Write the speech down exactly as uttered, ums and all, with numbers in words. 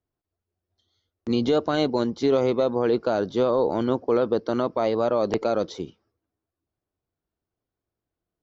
ନିଜ ପାଇଁ ବଞ୍ଚି ରହିବା ଭଳି କାର୍ଯ୍ୟ ଓ ଅନୁକୂଳ ବେତନ ପାଇବାର ଅଧିକାର ଅଛି ।